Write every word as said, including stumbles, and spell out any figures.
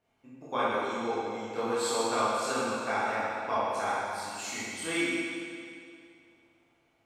不管有意或无意，都会收到这么大量的爆炸的资讯，所以